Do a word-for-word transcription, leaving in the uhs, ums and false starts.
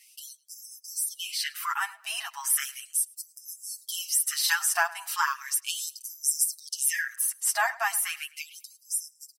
For unbeatable savings. Gifts to show-stopping flowers and desserts. Start by saving thirty dollars.